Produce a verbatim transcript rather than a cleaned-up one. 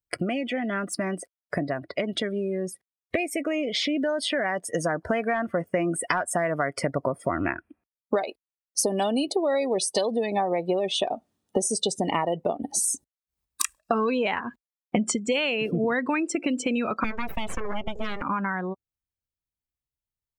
major announcements, conduct interviews. Basically, She Builds Charrettes is our playground for things outside of our typical format. Right. So no need to worry, we're still doing our regular show. This is just an added bonus. Oh, yeah. And today, we're going to continue a conversation we began on our